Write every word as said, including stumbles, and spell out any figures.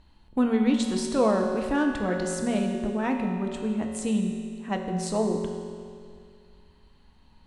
When we reached the store, we found to our dismay that the wagon which we had seen had been sold.